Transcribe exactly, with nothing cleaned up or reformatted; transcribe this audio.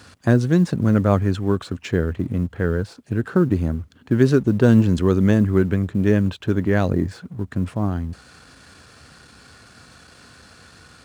As Vincent went about his works of charity in Paris, it occurred to him to visit the dungeons where the men who had been condemned to the galleys were confined.